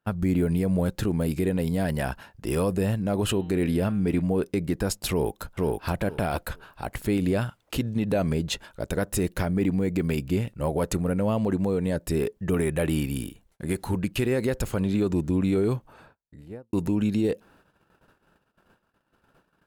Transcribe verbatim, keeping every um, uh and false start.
birioni ĩmwe turuma igĩrĩ na inyanya thĩ yothe na gũcũngĩrĩria mĩrimũ ĩngĩ ta stroke, heart attack, heart failure, kidney damage gatagatĩ ka mĩrimũ ĩngĩ mĩingĩ. Na ũgwati mũnene wa mũrimũ ũyũ nĩ atĩ ndũrĩ ndariri. Gĩkundi kĩrĩa gĩatabanirie ũthuthuria ũyũ gĩathuthuririe